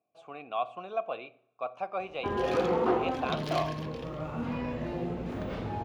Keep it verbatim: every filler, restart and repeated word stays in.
ଶୁଣି ନ ଶୁଣିଲା ପରି କଥା କହି ଯାଇ ଏ ଶାନ୍ତ